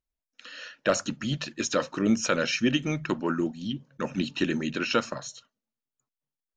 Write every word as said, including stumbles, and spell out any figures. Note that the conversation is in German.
Das Gebiet ist aufgrund seiner schwierigen Topologie noch nicht telemetrisch erfasst.